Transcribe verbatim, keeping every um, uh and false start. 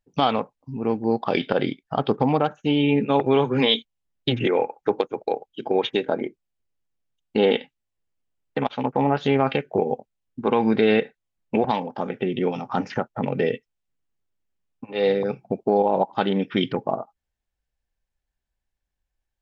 まあ、あの、ブログを書いたり、あと友達のブログに記事をちょこちょこ寄稿してたりで、で、まあ、その友達が結構ブログでご飯を食べているような感じだったので、で、ここはわかりにくいとか、